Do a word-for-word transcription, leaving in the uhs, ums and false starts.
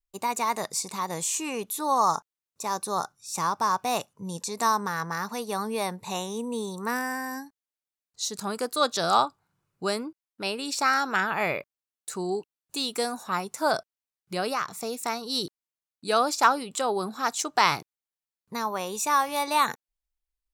给大家的是他的续作，叫做小宝贝，你知道妈妈会永远陪你吗？是同一个作者哦，文梅丽莎马尔，图蒂根怀特，刘亚飞翻译，由小宇宙文化出版。那微笑月亮